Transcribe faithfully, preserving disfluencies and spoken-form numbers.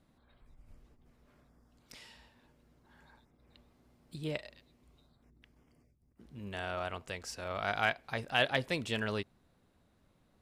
Yeah, no, I don't think so. I, I, I, I think generally